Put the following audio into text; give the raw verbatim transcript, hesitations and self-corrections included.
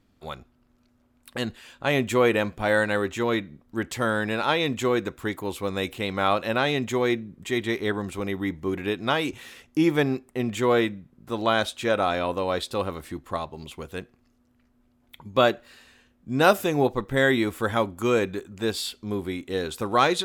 one. And I enjoyed Empire, and I enjoyed Return, and I enjoyed the prequels when they came out, and I enjoyed J J Abrams when he rebooted it, and I even enjoyed The Last Jedi, although I still have a few problems with it. But nothing will prepare you for how good this movie is. The Rise